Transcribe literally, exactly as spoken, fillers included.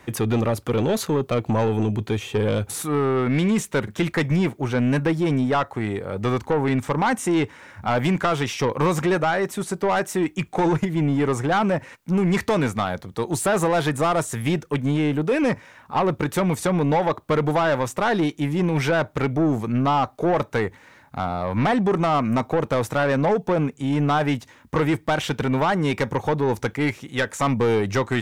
Це один раз переносили, так, мало воно бути ще... Міністр кілька днів уже не дає ніякої додаткової інформації. Він каже, що розглядає цю ситуацію, і коли він її розгляне, ну, ніхто не знає. Тобто, усе залежить зараз від однієї людини, але при цьому всьому Новак перебуває в Австралії, і він уже прибув на корти Мельбурна, на корти Australian Open, і навіть провів перше тренування, яке проходило в таких, як сам би Джокович